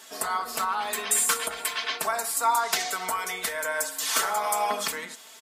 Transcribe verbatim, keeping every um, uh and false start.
Southside, west side, get the money, yeah, that's for sure. Streets.